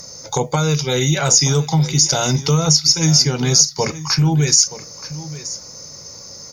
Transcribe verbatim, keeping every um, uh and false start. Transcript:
La Copa del Rey ha sido conquistada en todas sus ediciones por clubes.